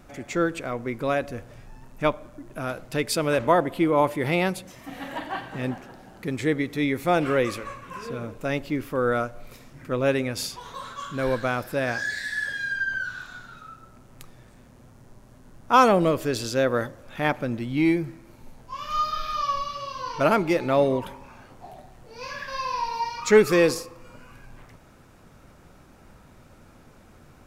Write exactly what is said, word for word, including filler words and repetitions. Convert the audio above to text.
After church, I'll be glad to help uh, take some of that barbecue off your hands and contribute to your fundraiser. So thank you for uh, for letting us know about that. I don't know if this has ever happened to you, but I'm getting old. Truth is,